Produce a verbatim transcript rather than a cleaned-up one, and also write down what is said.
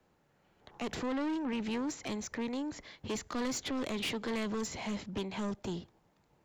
At following reviews and screenings, his cholesterol and sugar levels have been healthy.